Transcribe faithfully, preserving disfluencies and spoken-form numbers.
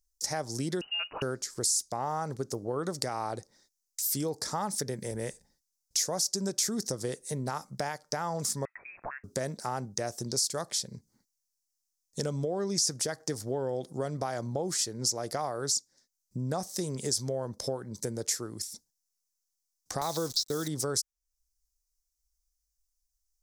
have leaders in the church respond with the word of God, feel confident in it, trust in the truth of it, and not back down from a bent on death and destruction. In a morally subjective world run by emotions like ours, nothing is more important than the truth. Proverbs thirty verse